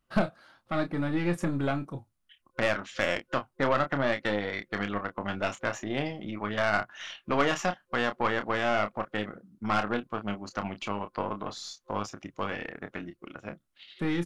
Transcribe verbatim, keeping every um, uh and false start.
para que no llegues en blanco. Perfecto, qué bueno que me, que, que me lo recomendaste así, ¿eh? Y voy a, lo voy a hacer, voy a, voy a, voy a, porque Marvel, pues me gusta mucho todos los, todo ese tipo de, de películas, ¿eh? Sí,